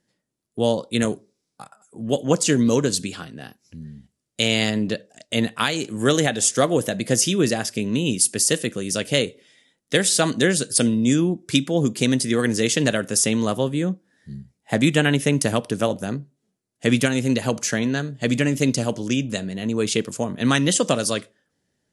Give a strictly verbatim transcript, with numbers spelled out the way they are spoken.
well, you know, what what's your motives behind that? Mm. And and I really had to struggle with that because he was asking me specifically. He's like, hey, there's some there's some new people who came into the organization that are at the same level of you. Mm. Have you done anything to help develop them? Have you done anything to help train them? Have you done anything to help lead them in any way, shape, or form? And my initial thought is like,